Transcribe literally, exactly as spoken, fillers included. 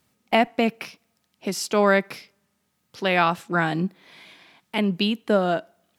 epic, historic playoff run and beat the